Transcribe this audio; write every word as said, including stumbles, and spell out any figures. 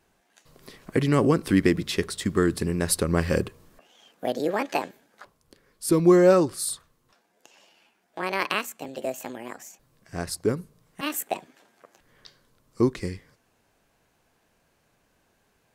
I do not want three baby chicks, two birds, and a nest on my head. Where do you want them? Somewhere else. Why not ask them to go somewhere else? Ask them? Ask them. Okay.